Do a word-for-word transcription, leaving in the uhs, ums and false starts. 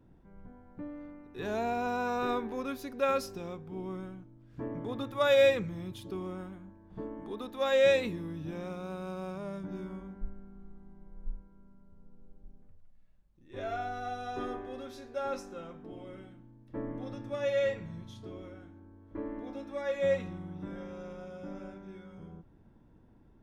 Я буду всегда с тобой, буду твоей мечтой, буду твоею явью. Я буду всегда с тобой, буду твоей мечтой, буду твоею явью.